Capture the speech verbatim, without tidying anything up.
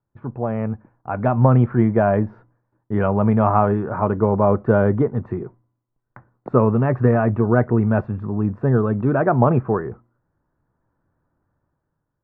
for playing. I've got money for you guys. You know, let me know how how to go about uh, getting it to you. So the next day, I directly messaged the lead singer, like, dude, I got money for you.